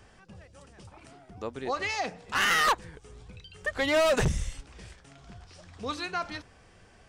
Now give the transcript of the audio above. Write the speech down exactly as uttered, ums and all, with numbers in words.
Dobry. O nie! A! Tylko nie on! Murzyna pies...